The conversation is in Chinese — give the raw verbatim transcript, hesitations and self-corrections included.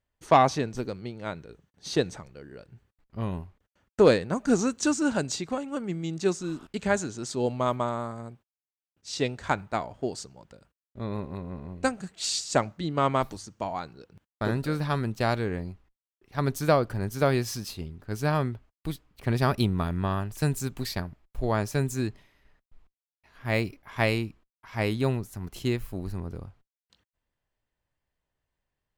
发现这个命案的现场的人。嗯，对，然后可是就是很奇怪，因为明明就是一开始是说妈妈先看到或什么的，嗯嗯嗯嗯嗯，但想必妈妈不是报案人，反正就是他们家的人，他们知道可能知道一些事情，可是他们不可能想要隐瞒吗？甚至不想破案，甚至还还还用什么贴符什么的。